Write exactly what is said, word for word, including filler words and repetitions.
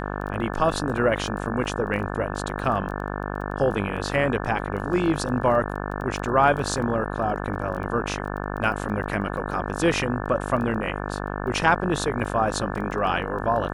and he puffs in the direction from which the rain threatens to come, holding in his hand a packet of leaves and bark which derive a similar cloud-compelling virtue, not from their chemical composition, but from their names, which happen to signify something dry or volatile.